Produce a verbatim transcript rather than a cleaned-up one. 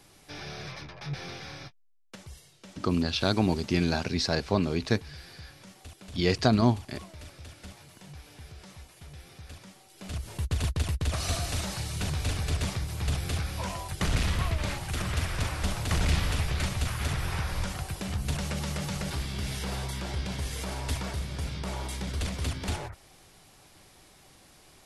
Como de allá como que tiene la risa de fondo, ¿viste? Y esta no.